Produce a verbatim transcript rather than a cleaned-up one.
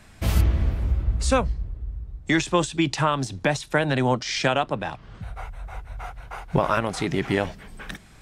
So, you're supposed to be Tom's best friend that he won't shut up about. Well, I don't see the appeal.